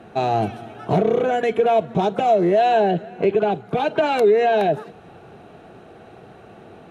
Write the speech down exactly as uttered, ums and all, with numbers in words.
Run ikra bata hoya, ikra bata hoya.